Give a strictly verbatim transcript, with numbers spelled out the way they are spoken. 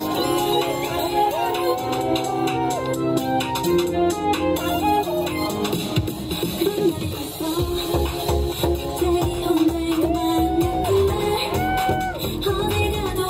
어디 가도